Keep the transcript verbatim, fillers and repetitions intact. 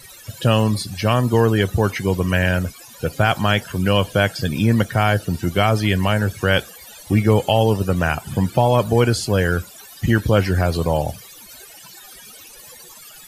Tones, John Gorley of Portugal the Man, the Fat Mike from NoFX, and Ian Mackay from Fugazi and Minor Threat. We go all over the map. From Fall Out Boy to Slayer, Pure Pleasure has it all.